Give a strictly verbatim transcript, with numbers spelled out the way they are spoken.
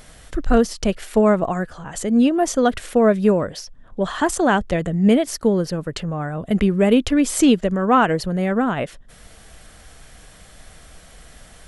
Propose to take four of our class, and you must select four of yours. We'll hustle out there the minute school is over tomorrow and be ready to receive the marauders when they arrive.